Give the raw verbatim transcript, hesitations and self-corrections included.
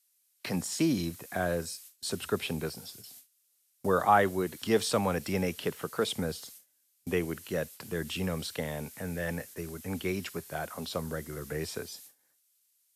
conceived as subscription businesses, where I would give someone a D N A kit for Christmas, they would get their genome scan, and then they would engage with that on some regular basis.